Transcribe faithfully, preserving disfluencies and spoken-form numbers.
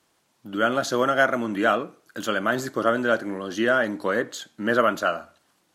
Durant la Segona Guerra Mundial, els alemanys disposaven de la tecnologia en coets més avançada.